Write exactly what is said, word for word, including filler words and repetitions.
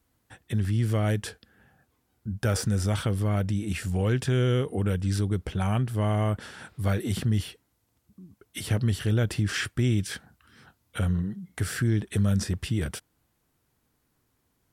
inwieweit das eine Sache war, die ich wollte oder die so geplant war, weil ich mich, ich habe mich relativ spät ähm, gefühlt emanzipiert.